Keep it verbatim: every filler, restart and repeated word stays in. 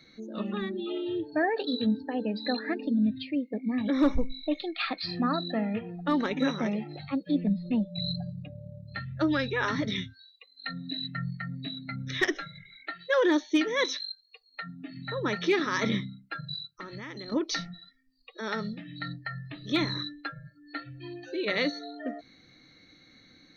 So funny. Bird-eating spiders go hunting in the trees at night. Oh. They can catch small birds, oh my god, lizards, and even snakes. Oh my god. No one else see that? Oh my god. On that note, um, yeah. See you guys.